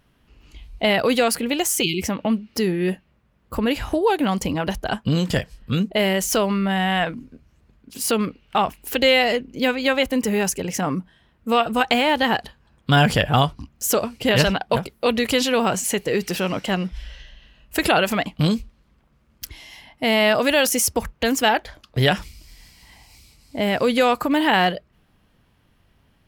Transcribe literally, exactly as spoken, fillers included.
Eh, och jag skulle vilja se liksom, om du kommer ihåg någonting av detta. Mm, okay. mm. eh, som, eh, som, ja, för det, jag, jag vet inte hur jag ska liksom, vad, vad är det här? Nej, okej, okay, ja. Så kan jag ja, känna. Och, ja. och du kanske då har sett det utifrån och kan förklara för mig. Mm. Eh, och vi rör oss i sportens värld. Ja. Eh, och jag kommer här